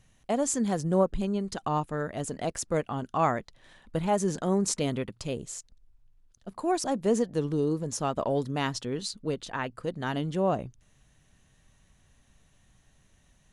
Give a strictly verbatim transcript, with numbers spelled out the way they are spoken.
Edison has no opinion to offer as an expert on art, but has his own standard of taste. Of course, I visited the Louvre and saw the old masters, which I could not enjoy.